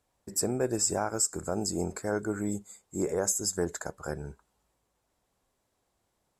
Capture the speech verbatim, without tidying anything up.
Im Dezember des Jahres gewann sie in Calgary ihr erstes Weltcuprennen.